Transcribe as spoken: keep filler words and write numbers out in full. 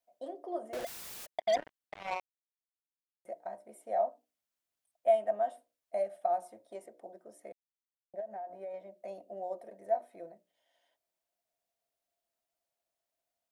Inclusive, a artificial é ainda mais é, fácil que esse público seja enganado. E aí a gente tem um outro desafio, né?